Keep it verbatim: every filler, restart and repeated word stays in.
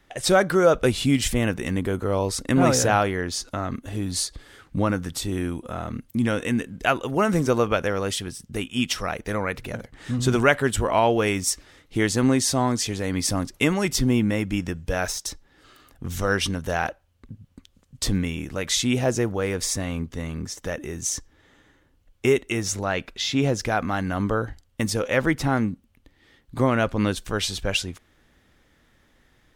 So I grew up a huge fan of the Indigo Girls. Emily oh, yeah. Salyers, um, who's one of the two, um, you know, and I, one of the things I love about their relationship is they each write. They don't write together. Mm-hmm. So the records were always, here's Emily's songs, here's Amy's songs. Emily, to me, may be the best version of that to me. Like, she has a way of saying things that is, it is like she has got my number. And so every time growing up on those first, especially